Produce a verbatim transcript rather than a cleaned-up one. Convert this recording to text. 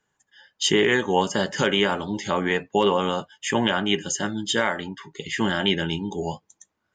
协约国在特里亚龙条约剥夺了匈牙利的三分之二领土给匈牙利的邻国。